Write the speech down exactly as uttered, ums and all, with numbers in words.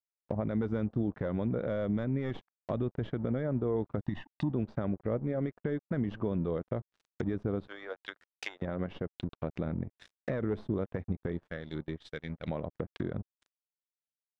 hanem ezen túl kell mond- menni, és adott esetben olyan dolgokat is tudunk számukra adni, amikre ők nem is gondoltak, hogy ezzel az ő életük kényelmesebb tudhat lenni. Erről szól a technikai fejlődés szerintem alapvetően.